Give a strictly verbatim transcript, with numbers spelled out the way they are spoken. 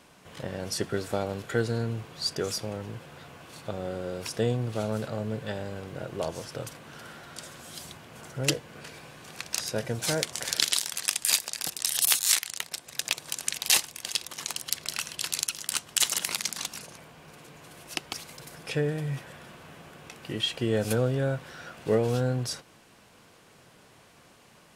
and Super's Violent Prison, Steel Swarm, uh, Sting, Violent Element, and that lava stuff. Alright, second pack. Okay, Gishki Amelia, Whirlwinds,